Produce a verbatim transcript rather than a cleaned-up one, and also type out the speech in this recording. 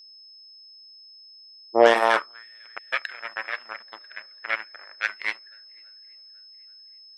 و وفاكر رمضان برضه كان كان في رمضان إيه